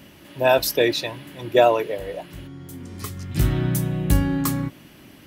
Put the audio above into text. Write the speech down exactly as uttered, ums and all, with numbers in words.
nav station and galley area.